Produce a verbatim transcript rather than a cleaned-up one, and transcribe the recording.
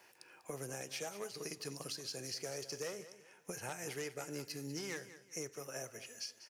Overnight showers lead to mostly sunny skies today, with highs rebounding to near April averages.